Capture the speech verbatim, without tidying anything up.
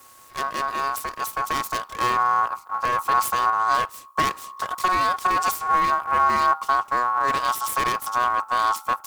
Can you just read, remind people what it is you said it's doing with these